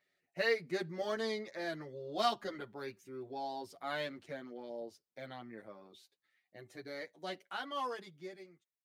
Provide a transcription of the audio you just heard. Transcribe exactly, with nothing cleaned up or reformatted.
Hey, good morning and welcome to Breakthrough Walls. I am Ken Walls and I'm your host. And today, like I'm already getting